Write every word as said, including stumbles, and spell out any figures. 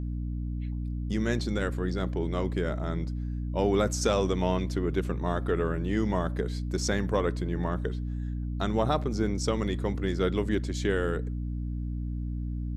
You mentioned there, for example, Nokia and, oh, let's sell them on to a different market or a new market, the same product to a new market. And what happens in so many companies, I'd love you to share